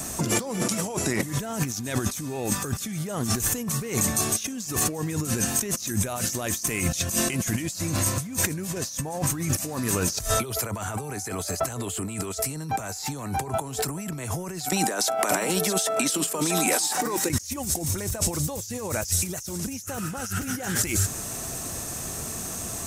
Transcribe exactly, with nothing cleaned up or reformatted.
Don Quijote. Your dog is never too old or too young to think big. Choose the formula that fits your dog's life stage. Introducing Eukanuba Small Breed Formulas. Los trabajadores de los Estados Unidos tienen pasión por construir mejores vidas para ellos y sus familias. Protección completa por doce horas y la sonrisa más brillante.